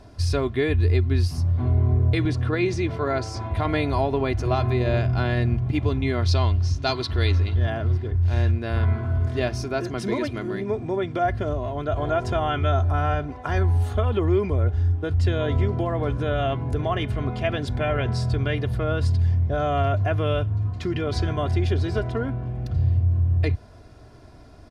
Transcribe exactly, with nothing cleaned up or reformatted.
so good. It was it was crazy for us coming all the way to Latvia and people knew our songs. That was crazy. Yeah, it was good. And um, yeah, so that's my it's biggest moving, memory. Moving back uh, on that on that time, uh, um, I've heard a rumor that uh, you borrowed the the money from Kevin's parents to make the first uh, ever Two Door Cinema T-shirts. Is that true?